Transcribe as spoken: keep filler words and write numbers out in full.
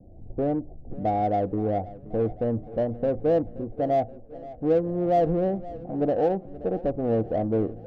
Prince, bad idea. First Prince, Prince, Prince, Prince. He's gonna swing me right here. I'm gonna ult, but it doesn't work under